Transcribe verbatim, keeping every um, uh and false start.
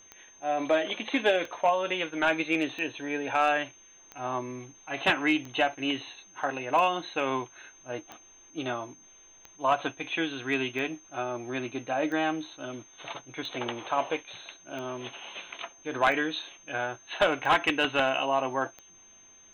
Um, but you can see the quality of the magazine is, is really high. Um, I can't read Japanese hardly at all, so like, you know, lots of pictures is really good. Um, really good diagrams, um, interesting topics, um, good writers. Uh, so Kaken does a, a lot of work